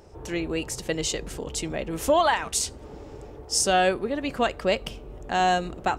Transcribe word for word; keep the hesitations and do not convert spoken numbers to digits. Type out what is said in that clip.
three weeks to finish it before Tomb Raider and Fallout. So we're going to be quite quick um, about